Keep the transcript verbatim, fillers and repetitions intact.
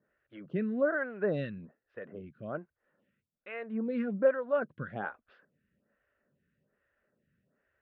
"You can learn, then," said Hacon, "and you may have better luck, perhaps."